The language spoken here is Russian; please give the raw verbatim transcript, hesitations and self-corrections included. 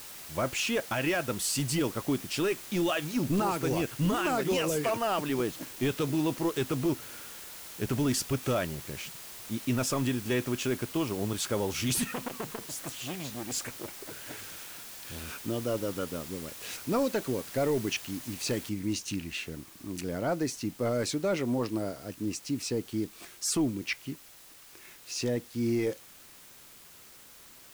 Вообще, а рядом сидел какой-то человек и ловил нагло, просто не, нагло, нагло не останавливаясь. Это было, про, это, был, это было испытание, конечно. И, и на самом деле для этого человека тоже он рисковал жизнью. Жизнью рисковал. Ну да, да, да, да, бывает. Ну вот так вот, коробочки и всякие вместилища для радости. Сюда же можно отнести всякие сумочки, всякие